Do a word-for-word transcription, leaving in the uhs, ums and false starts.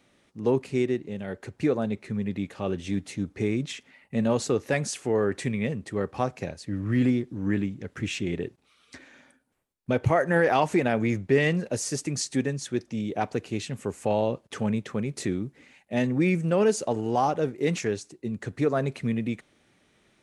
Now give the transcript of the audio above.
located in our Kapi'olani Community College YouTube page. And also thanks for tuning in to our podcast. We really, really appreciate it. My partner, Alfie, and I, we've been assisting students with the application for fall twenty twenty-two. And we've noticed a lot of interest in Kapi'olani Community